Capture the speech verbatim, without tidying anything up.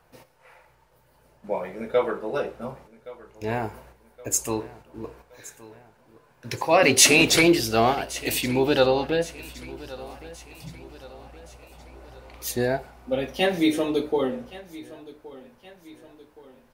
Well, you're gonna cover the lake, no? Yeah, it's the the quality change changes though. If you move it a little bit. Yeah. But it can't be from the cord. It can't be from the cord. It can't be from the cord.